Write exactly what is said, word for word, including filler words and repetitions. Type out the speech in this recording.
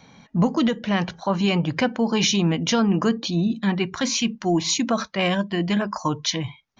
Beaucoup de plaintes proviennent du capo régime John Gotti, un des principaux supporters de Della Croce.